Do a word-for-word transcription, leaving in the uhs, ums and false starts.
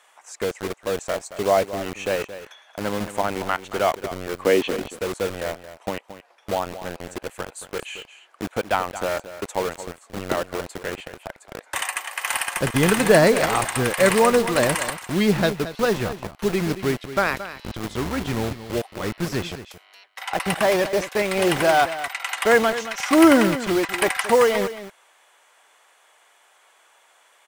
Let's go through the process, derive the new shape, and then when we finally matched it up with the new equations, there was only a zero point one millimeter difference, which we put down to the tolerance of numerical integration, effectively. At the end of the day, after everyone had left, we had the pleasure of putting the bridge back into its original walkway position. I can say that this thing is uh, very much true to its Victorian